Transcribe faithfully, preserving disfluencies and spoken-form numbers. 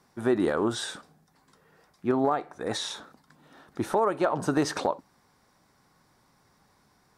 videos, you'll like this. Before I get onto this clock,